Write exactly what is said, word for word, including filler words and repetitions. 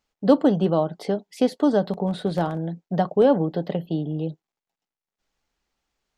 Dopo il divorzio si è sposato con Suzanne, da cui ha avuto tre figli.